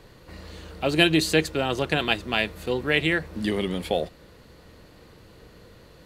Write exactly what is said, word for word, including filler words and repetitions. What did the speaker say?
I was going to do six, but then I was looking at my, my field rate here. You would have been full.